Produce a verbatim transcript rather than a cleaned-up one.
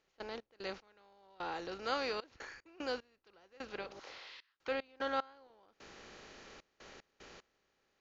prestan el teléfono a los novios. No sé si tú lo haces, bro. Pero yo no lo hago.